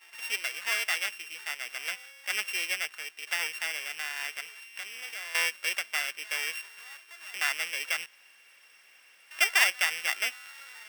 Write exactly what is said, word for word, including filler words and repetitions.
好似離開大家視線範圍咁咯。咁呢次因為佢跌得好犀利啊嘛，咁咁呢個比特幣跌到萬蚊美金。咁但係近日咧，